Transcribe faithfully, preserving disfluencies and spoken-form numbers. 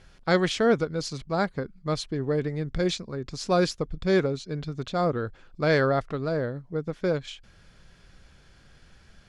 I was sure that Missus Blackett must be waiting impatiently to slice the potatoes into the chowder, layer after layer, with the fish.